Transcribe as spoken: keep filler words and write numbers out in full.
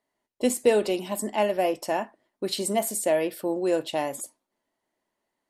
This building has an elevator which is necessary for wheelchairs.